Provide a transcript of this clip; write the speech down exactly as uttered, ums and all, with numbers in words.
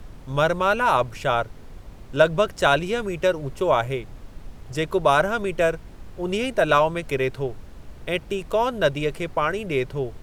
मरमाला आबशारु लॻिभॻि चालीह मीटर ऊचो आहे जेको ॿारहं मीटर उन्हीअ तलाउ में किरे थो ऐं टीकॉन नदीअ खे पाणी ॾिए थो।